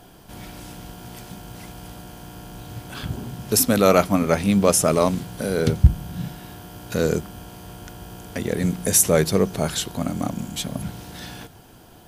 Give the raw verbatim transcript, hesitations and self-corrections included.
بسم الله الرحمن الرحیم. با سلام. اگر این اسلاید ها رو پخش کنم ممنون میشم.